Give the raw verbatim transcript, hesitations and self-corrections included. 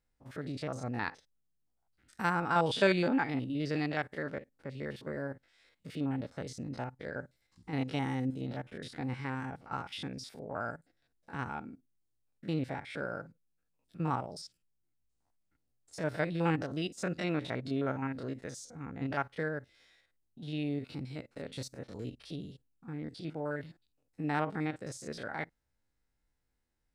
for details on that. Um, I will show you, I'm not going to use an inductor, but, but here's where, if you wanted to place an inductor, and again, the inductor is going to have options for um, manufacturer models. So if you want to delete something, which I do, I want to delete this um, inductor, you can hit the, just the delete key on your keyboard, and that'll bring up this scissor icon.